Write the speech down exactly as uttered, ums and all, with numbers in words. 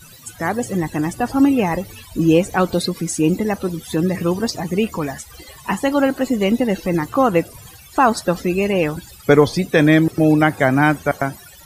estables en la canasta familiar y es autosuficiente en la producción de rubros agrícolas, aseguró el presidente de FENACODE, Fausto Figuereo. Pero sí tenemos una canasta